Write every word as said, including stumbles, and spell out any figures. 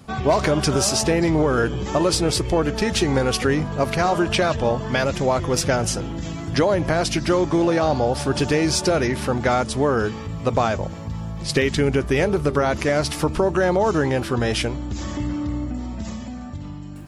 Welcome to the Sustaining Word, a listener-supported teaching ministry of Calvary Chapel, Manitowoc, Wisconsin. Join Pastor Joe Guglielmo for today's study from God's Word, the Bible. Stay tuned at the end of the broadcast for program ordering information.